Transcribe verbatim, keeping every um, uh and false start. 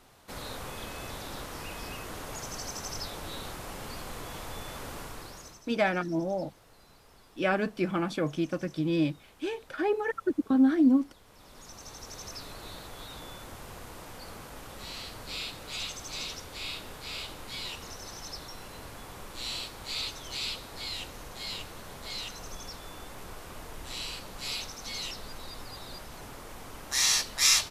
みたいなのをやるっていう話を聞いたときに、え、タイムラグとかないのって。